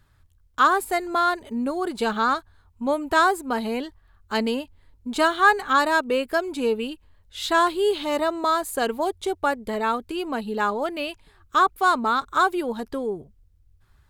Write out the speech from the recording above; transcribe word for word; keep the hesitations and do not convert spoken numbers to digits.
આ સન્માન નૂરજહાં, મુમતાઝ મહેલ અને જહાનઆરા બેગમ જેવી શાહી હેરમમાં સર્વોચ્ચ પદ ધરાવતી મહિલાઓને આપવામાં આવ્યું હતું.